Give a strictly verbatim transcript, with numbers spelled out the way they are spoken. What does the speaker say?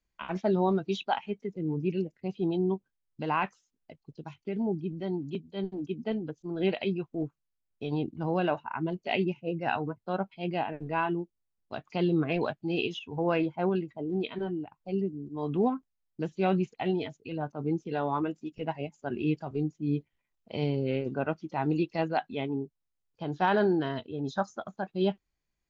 عارفه اللي هو ما فيش بقى حته المدير اللي تخافي منه. بالعكس، كنت بحترمه جدا جدا جدا، بس من غير اي خوف. يعني اللي هو لو عملت اي حاجه او محتاره في حاجه ارجع له واتكلم معاه واتناقش، وهو يحاول يخليني انا اللي احل الموضوع. بس يقعد يسالني اسئله: طب انت لو عملتي كده هيحصل ايه؟ طب انت آه، جربتي تعملي كذا؟ يعني كان فعلا آه، يعني شخص اثر فيا